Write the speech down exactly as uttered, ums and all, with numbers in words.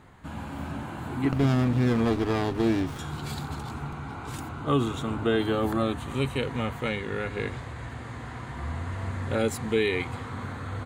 Get down here and look at all these. Those are some big old roaches. Look at my finger right here. That's big.